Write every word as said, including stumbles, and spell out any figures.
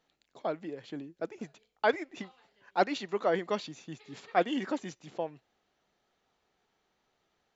quite a bit actually. I think he I think he I think she broke up with him cause she's he's def~ I think cause he's deformed